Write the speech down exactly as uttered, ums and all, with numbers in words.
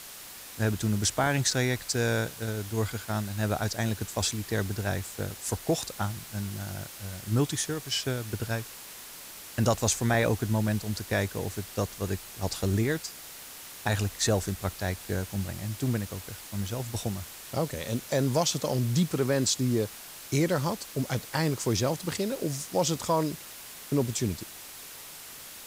We hebben toen een besparingstraject uh, uh, doorgegaan en hebben uiteindelijk het facilitair bedrijf uh, verkocht aan een uh, uh, multiservice uh, bedrijf. En dat was voor mij ook het moment om te kijken of ik dat wat ik had geleerd eigenlijk zelf in praktijk uh, kon brengen. En toen ben ik ook echt voor mezelf begonnen. Oké, okay. en, en was het al een diepere wens die je eerder had om uiteindelijk voor jezelf te beginnen? Of was het gewoon een opportunity?